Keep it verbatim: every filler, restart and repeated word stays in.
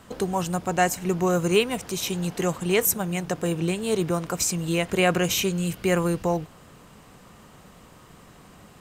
можно подать в любое время в течение трех лет с момента появления ребенка в семье. При обращении в первые полгода